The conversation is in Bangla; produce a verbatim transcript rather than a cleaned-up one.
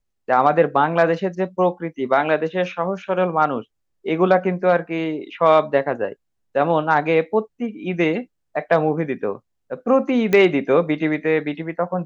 যে আমাদের বাংলাদেশের যে প্রকৃতি, বাংলাদেশের সহজ সরল মানুষ, এগুলা কিন্তু আর কি সব দেখা যায়। যেমন আগে প্রত্যেক ঈদে একটা মুভি দিত, প্রতি ঈদেই দিত বিটিভিতে। বিটিভি তখন